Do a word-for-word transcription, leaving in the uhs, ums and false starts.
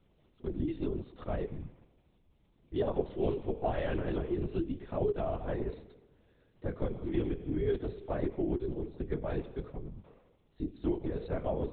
und ließe uns treiben. Wir aber fuhren vorbei an einer Insel, die Kauda heißt. Da konnten wir mit Mühe das Beiboot in unsere Gewalt bekommen. Sie zogen es heraus